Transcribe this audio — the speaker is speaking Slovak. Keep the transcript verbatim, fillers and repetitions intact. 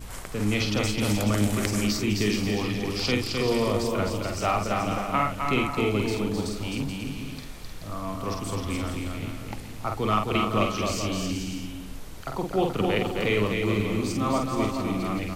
Ten nešťastný moment, keď si myslíte, že môžete všetko a strážiť zábran akejkoľvek súvislosti, trošku sa zlínajú. Ako napríklad, že si ako quarterback Caleb Williams nalakujete na nech